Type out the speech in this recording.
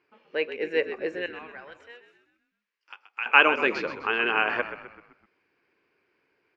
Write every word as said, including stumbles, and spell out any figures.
Like, is it isn't it all relative? I, I don't think so. And I have